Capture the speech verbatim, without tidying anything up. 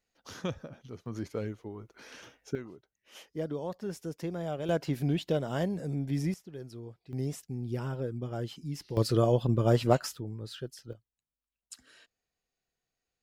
dass man sich da Hilfe holt. Sehr gut. Ja, du ordnest das Thema ja relativ nüchtern ein. Wie siehst du denn so die nächsten Jahre im Bereich E-Sports oder auch im Bereich Wachstum? Was schätzt du da?